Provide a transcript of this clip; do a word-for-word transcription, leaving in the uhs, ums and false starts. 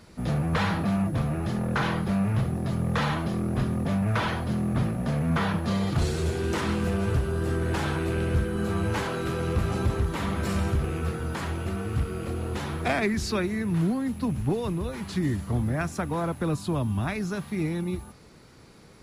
É isso aí, muito boa noite. Começa agora pela sua Mais F M